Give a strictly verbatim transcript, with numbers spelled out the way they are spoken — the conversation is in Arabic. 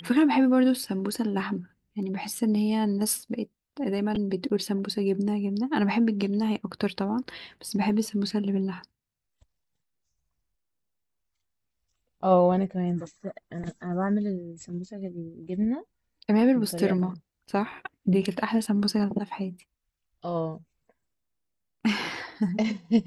فكرة بحب برضو السمبوسة اللحمة. يعني بحس ان هي الناس بقت دايما بتقول سمبوسة جبنة جبنة، انا بحب الجبنة هي اكتر طبعا، بس بحب السمبوسة اللي باللحمة. اه وانا كمان، بس انا انا بعمل السمبوسه بالجبنه كمان بطريقه بالبسطرمة. تانية. صح، دي كانت احلى سمبوسة جربتها في حياتي. اه